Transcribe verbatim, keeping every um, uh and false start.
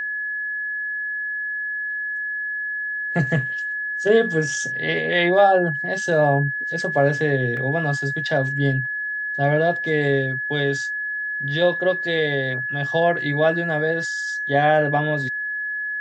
Sí, pues eh, igual, eso, eso parece, o bueno, se escucha bien. La verdad que, pues, yo creo que mejor, igual de una vez, ya vamos